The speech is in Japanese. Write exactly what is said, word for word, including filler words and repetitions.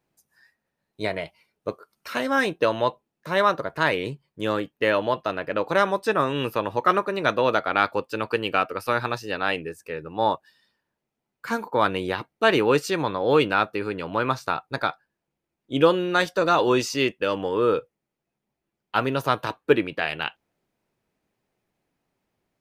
いやね、僕、台湾行って思っ台湾とかタイにおいて思ったんだけど、これはもちろん、その他の国がどうだから、こっちの国がとかそういう話じゃないんですけれども、韓国はね、やっぱり美味しいもの多いなっていう風に思いました。なんか、いろんな人が美味しいって思う、アミノ酸たっぷりみたいな